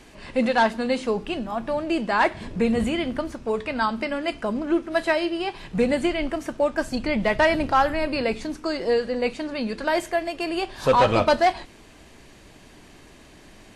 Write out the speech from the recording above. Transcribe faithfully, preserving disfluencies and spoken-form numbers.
International ने show की। Not only that, Benazir income support के नाम पे इन्होंने कम लूट मचाई हुई है। बेनजीर इनकम सपोर्ट का सीक्रेट डाटा ये निकाल रहे हैं अभी इलेक्शंस को इलेक्शंस में यूटिलाइज करने के लिए। आपको पता है